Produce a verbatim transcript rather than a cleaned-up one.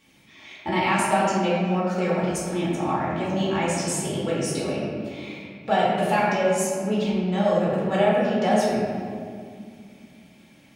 And I ask God to make more clear what his plans are and give me eyes to see what he's doing. But the fact is, we can know that with whatever he does,